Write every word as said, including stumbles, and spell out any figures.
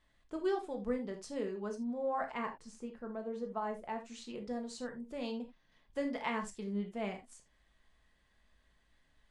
The willful Brenda, too, was more apt to seek her mother's advice after she had done a certain thing than to ask it in advance.